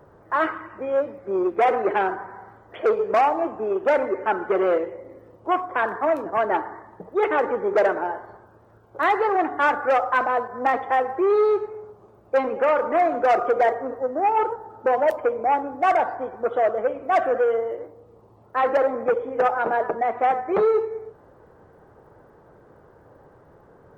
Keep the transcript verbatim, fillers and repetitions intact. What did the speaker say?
عهد دیگری هم، پیمان دیگری هم گرفت. گفت تنها اینها نه، یه حرف دیگرم هست. اگر اون حرف را عمل نکردید، انگار نه انگار که در این امور با ما پیمانی نبستید، مصالحه‌ای نشده. اگر اون یکی را عمل نکردید